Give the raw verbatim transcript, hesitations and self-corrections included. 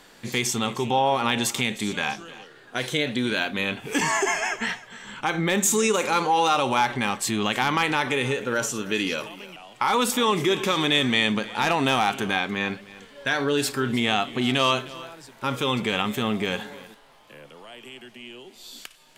face the knuckleball, and I just can't do that. I can't do that, man. I'm mentally, like, I'm all out of whack now, too. Like, I might not get a hit the rest of the video. I was feeling good coming in, man, but I don't know after that, man. That really screwed me up. But you know what? I'm feeling good. I'm feeling good.